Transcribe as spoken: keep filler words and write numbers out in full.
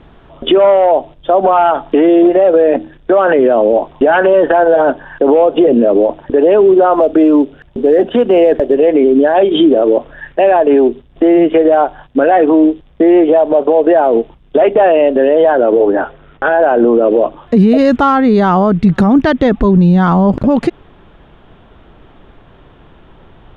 ကျော်ဆောက်ပါဒီနဲ့ပဲတွန်းနေတာပေါ့ရာနေဆန်းဆန်းသဘောပြည့်နေပေါ့တရင်ဦးစားမပေးဘူးတရင်ဖြစ်နေတဲ့တရင်တွေအများကြီးရှိတာပေါ့အဲ့ဒါတွေကိုတေးသေးချာမလိုက်ဘူးတေးသေးချာမပေါ်ပြဘူးလိုက်တဲ့ရင်တရင်ရတာပေါ့ဗျာအဲ့ဒါလိုတာပေါ့အရေးအသားတွေရောဒီခေါင်းတက်တဲ့ပုံတွေရောဟုတ်